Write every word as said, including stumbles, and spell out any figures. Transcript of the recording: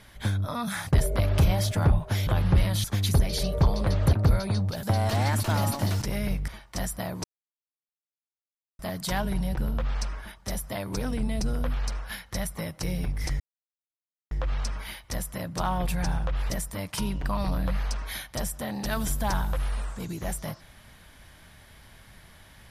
Uh, that's that Castro. Like, man, she say she own it. Like, girl, you better that ass off. That's that dick. That's that that jolly nigga. That's that really nigga. That's that thick. That's that ball drop. That's that keep going. That's that never stop. Baby, that's that